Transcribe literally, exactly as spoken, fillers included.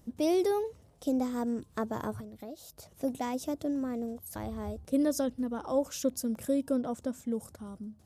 Bildung. Kinder haben aber auch ein Recht für Gleichheit und Meinungsfreiheit. Kinder sollten aber auch Schutz im Krieg und auf der Flucht haben.